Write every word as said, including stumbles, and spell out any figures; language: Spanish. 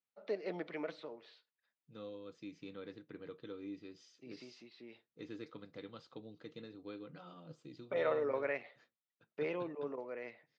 Te- En mi primer Souls. No, sí, sí, no eres el primero que lo dices. Sí, sí, sí, Es, sí. ese es el comentario más común que tiene su juego. No, estoy Pero lo sufriendo. logré, pero lo logré.